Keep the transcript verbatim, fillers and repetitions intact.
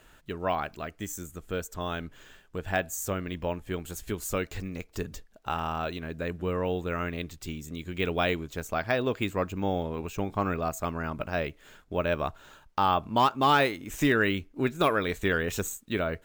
you're right. Like, this is the first time we've had so many Bond films just feel so connected. Uh, you know, they were all their own entities, and you could get away with just like, hey, look, he's Roger Moore. It was Sean Connery last time around, but hey, whatever. Uh, my my theory, which is not really a theory, it's just, you know,